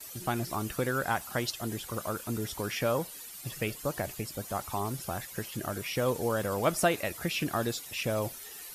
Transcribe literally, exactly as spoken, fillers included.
You can find us on Twitter at Christ underscore art underscore show, at Facebook at facebook.com slash Christian Artist Show, or at our website at christian artist show